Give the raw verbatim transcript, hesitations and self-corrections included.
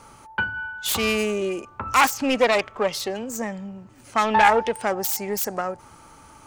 She asked me the right questions and found out if I was serious about